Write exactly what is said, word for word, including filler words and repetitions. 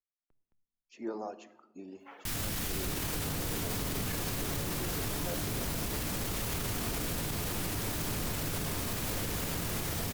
Geologically,